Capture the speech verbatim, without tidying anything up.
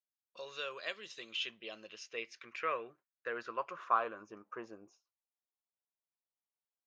Although everything should be under the state's control, there is a lot of violence in prisons.